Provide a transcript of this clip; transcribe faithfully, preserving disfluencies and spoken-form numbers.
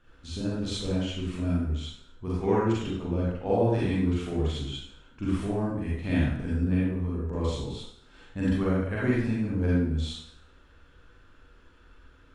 sent a dispatch to Flanders with orders to collect all the English forces to form a camp in the neighborhood of Brussels and to have everything in readiness